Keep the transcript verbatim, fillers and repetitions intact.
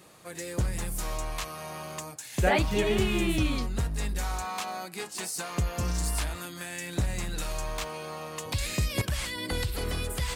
Daiquiri.